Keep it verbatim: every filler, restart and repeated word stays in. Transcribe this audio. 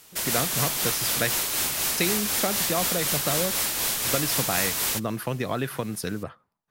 Gedanken habe, dass es vielleicht zehn, zwanzig Jahre vielleicht noch dauert und dann ist vorbei. Und dann fangen die alle von selber.